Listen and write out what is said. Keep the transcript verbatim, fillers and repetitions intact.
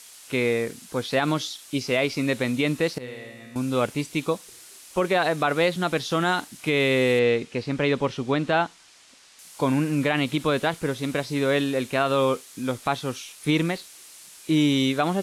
que pues seamos y seáis independientes en el mundo artístico, porque Barbé es una persona que, que siempre ha ido por su cuenta, con un gran equipo detrás, pero siempre ha sido él el que ha dado los pasos firmes. Y vamos a